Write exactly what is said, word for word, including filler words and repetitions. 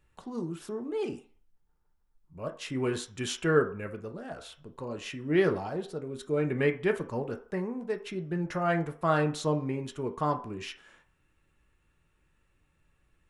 clues through me. But she was disturbed nevertheless, because she realized that it was going to make difficult a thing that she'd been trying to find some means to accomplish